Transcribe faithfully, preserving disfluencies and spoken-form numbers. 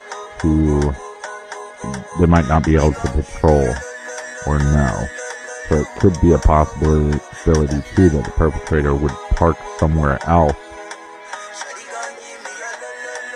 who they might not be able to patrol or know. So it could be a possibility too that the perpetrator would park somewhere else